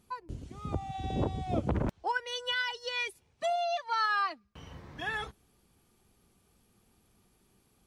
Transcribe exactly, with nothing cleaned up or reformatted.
У меня есть пиво!